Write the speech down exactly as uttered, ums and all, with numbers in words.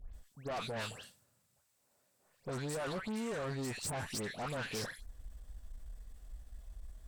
drop bombs. So is he got Rookie or is he past it? I'm not sure.